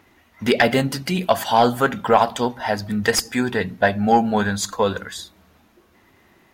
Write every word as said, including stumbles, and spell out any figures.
The identity of Hallvard Graatop has been disputed by more modern scholars.